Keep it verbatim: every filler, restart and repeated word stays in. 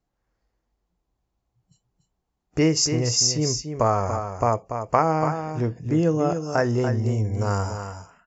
Песня Симпа, папа, любила оленина.